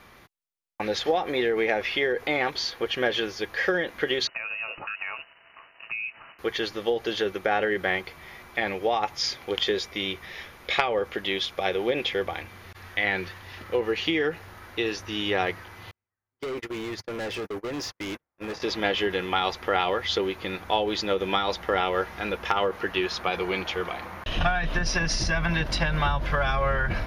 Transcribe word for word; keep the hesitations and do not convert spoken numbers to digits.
On this watt meter we have here amps, which measures the current produced, which is the voltage of the battery bank, and watts, which is the power produced by the wind turbine. And over here is the uh, gauge we use to measure the wind speed, and this is measured in miles per hour, so we can always know the miles per hour and the power produced by the wind turbine. Alright, this is seven to ten mile per hour